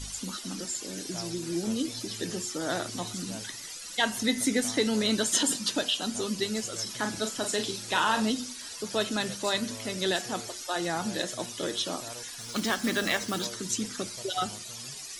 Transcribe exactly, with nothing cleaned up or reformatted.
Jetzt macht man das äh, sowieso nicht. Ich finde das äh, noch ein ganz witziges Phänomen, dass das in Deutschland so ein Ding ist. Also ich kannte das tatsächlich gar nicht, bevor ich meinen Freund kennengelernt habe vor zwei Jahren. Der ist auch Deutscher. Und der hat mir dann erstmal das Prinzip verklärt.